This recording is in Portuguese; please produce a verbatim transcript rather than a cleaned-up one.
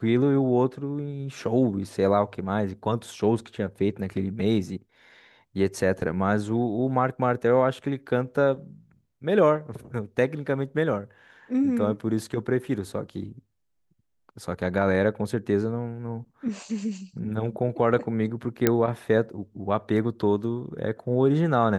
tranquilo e o outro em show e sei lá o que mais, e quantos shows que tinha feito naquele mês e, e etcétera. Mas o, o Marco Martel eu acho que ele canta melhor, tecnicamente melhor. Então é Uhum. por isso que eu prefiro, só que só que a galera com certeza não, não, não concorda comigo porque o afeto, o, o apego todo é com o original, né?